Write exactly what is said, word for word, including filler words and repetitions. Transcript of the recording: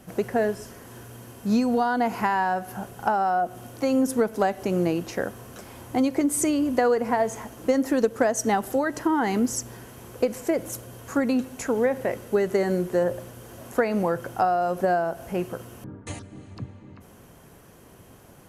because you want to have uh, things reflecting nature. And you can see, though it has been through the press now four times, it fits pretty terrific within the framework of the paper.